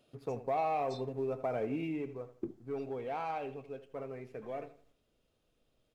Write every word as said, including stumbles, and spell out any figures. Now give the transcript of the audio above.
São Paulo, Botafogo da Paraíba, ver um Goiás, um Atlético Paranaense agora.